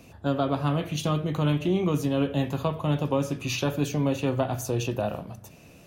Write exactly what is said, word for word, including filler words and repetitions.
و به همه پیشنهاد میکنم که این گزینه رو انتخاب کنه تا باعث پیشرفتشون بشه و افزایش درآمد.